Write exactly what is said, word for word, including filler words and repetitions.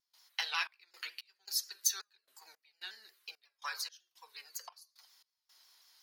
Er lag im Regierungsbezirk Gumbinnen in der preußischen Provinz Ost.